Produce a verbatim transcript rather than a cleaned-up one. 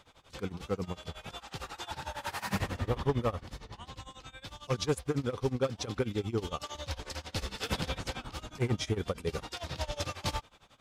कदम रखूंगा और जिस दिन रखूंगा जंगल यही होगा, लेकिन शेर बदलेगा।